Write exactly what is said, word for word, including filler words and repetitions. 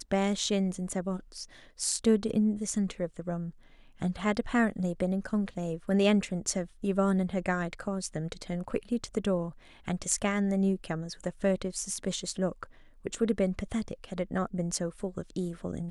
its bare shins and sabots, stood in the centre of the room, and had apparently been in conclave when the entrance of Yvonne and her guide caused them to turn quickly to the door and to scan the newcomers with a furtive, suspicious look, which would have been pathetic had it not been so full of evil and